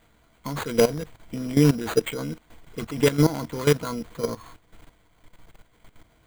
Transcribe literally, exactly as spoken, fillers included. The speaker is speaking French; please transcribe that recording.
Encelade, une lune de Saturne, est également entourée d'un tore.